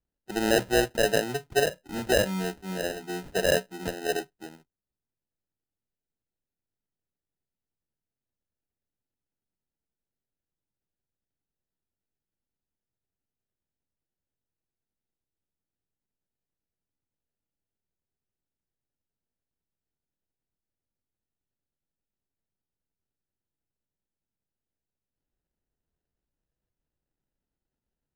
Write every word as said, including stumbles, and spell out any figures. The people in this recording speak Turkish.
medreselerinde düzenliyorsunuz, gösterersiniz gerektiğini.